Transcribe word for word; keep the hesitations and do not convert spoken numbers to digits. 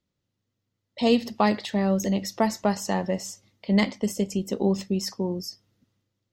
Paved bike trails and express bus service connect the city to all three schools.